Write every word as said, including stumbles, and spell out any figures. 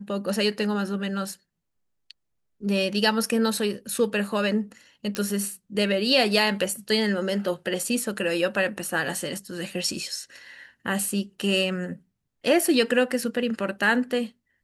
poco, o sea, yo tengo más o menos, de, digamos que no soy súper joven, entonces debería ya empezar, estoy en el momento preciso, creo yo, para empezar a hacer estos ejercicios. Así que mm, eso yo creo que es súper importante.